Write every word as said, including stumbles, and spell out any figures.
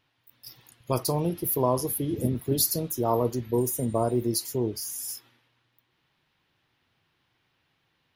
Platonic philosophy and Christian theology both embody these truths.